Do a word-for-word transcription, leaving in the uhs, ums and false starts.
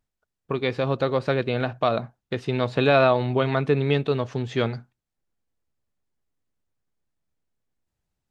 porque esa es otra cosa que tiene la espada, que si no se le da un buen mantenimiento no funciona.